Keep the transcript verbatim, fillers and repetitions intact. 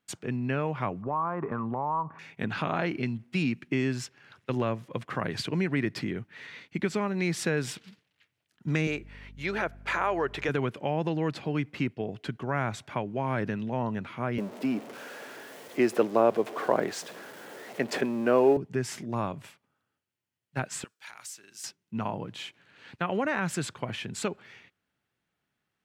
and know how wide and long and high and deep is the love of Christ. So let me read it to you. He goes on and he says, may you have power together with all the Lord's holy people to grasp how wide and long and high and deep is the love of Christ, and to know this love that surpasses knowledge. Now, I want to ask this question. So